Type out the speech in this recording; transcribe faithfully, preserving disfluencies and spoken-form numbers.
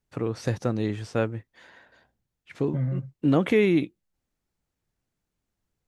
pro sertanejo, sabe? Tipo, n- Uhum. não que